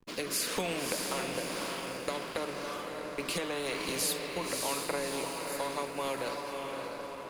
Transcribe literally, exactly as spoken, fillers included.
exhumed and Doctor Michele is put on trial for her murder.